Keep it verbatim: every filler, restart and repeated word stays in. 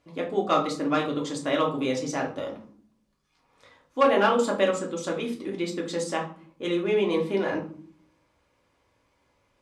ja kuukautisten vaikutuksesta elokuvien sisältöön. Vuoden alussa perustetussa W I F T-yhdistyksessä, eli Women in Finland